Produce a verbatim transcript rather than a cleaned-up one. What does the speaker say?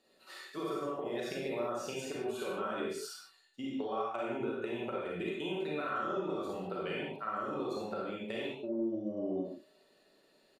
Se vocês não conhecem, tem lá Ciências Evolucionárias, que lá ainda tem para vender. Entrem na Amazon também. A Amazon também tem o